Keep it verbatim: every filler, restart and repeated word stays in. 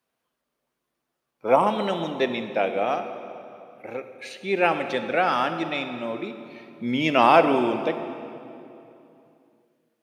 ರಾಮನ ಮುಂದೆ ನಿಂತಾಗ ಶ್ರೀರಾಮಚಂದ್ರ ಆಂಜನೇಯನ ನೋಡಿ ನೀನು ಆರು ಅಂತ